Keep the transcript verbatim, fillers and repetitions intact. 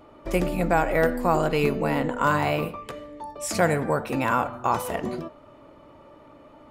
Thinking about air quality when I started working out often.